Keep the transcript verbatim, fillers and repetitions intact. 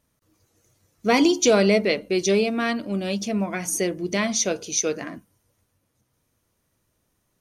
ولی جالبه به جای من اونایی که مقصر بودن شاکی شدن.